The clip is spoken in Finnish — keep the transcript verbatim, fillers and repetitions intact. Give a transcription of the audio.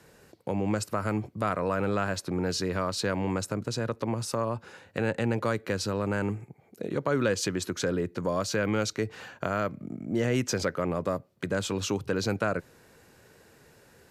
on mun mielestä vähän vääränlainen lähestyminen siihen asiaan. Mun mielestä pitäisi ehdottomasti saa ennen, ennen kaikkea sellainen jopa yleissivistykseen liittyvä asia. Myöskin ää, miehen itsensä kannalta pitäisi olla suhteellisen tärkeä.